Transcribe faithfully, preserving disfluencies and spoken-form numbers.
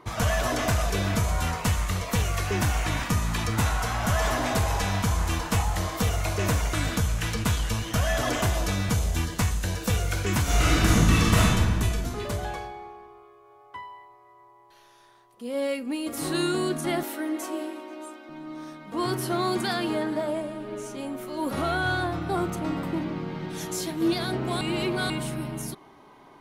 Gave me two different tears， 不同的眼泪，幸福和痛苦，像阳光与雨水。